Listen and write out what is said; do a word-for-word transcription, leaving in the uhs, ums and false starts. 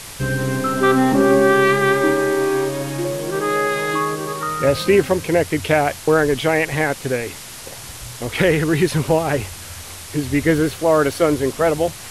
Yeah, Steve from Connected Cat wearing a giant hat today. Okay, the reason why is because this Florida sun's incredible.